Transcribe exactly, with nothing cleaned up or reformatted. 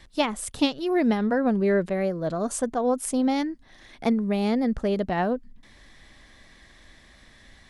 Yes, can't you remember when we were very little, said the old seaman, and ran and played about?